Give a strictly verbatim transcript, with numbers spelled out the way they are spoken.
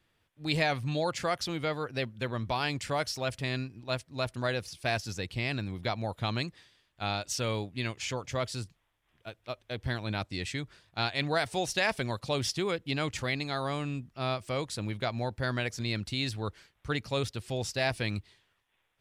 we have more trucks than we've ever. They, they've been buying trucks left hand, left, left and right as fast as they can, and we've got more coming. Uh, so you know, short trucks is uh, uh, apparently not the issue. Uh, and we're at full staffing. We're close to it. You know, training our own uh, folks, and we've got more paramedics and E M Ts. We're pretty close to full staffing.